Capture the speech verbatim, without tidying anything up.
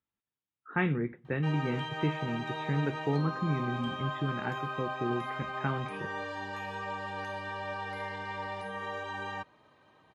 Heinrich then began petitioning to turn the Colma community into an agricultural township.